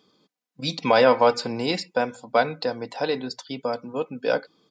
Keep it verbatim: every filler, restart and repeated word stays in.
Wiedmeyer war zunächst beim Verband der Metallindustrie Baden-Württemberg